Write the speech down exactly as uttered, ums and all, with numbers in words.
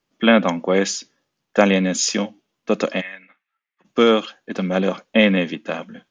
plein d'angoisse, d'aliénation, d'auto-haine, de peur et de malheur inévitables.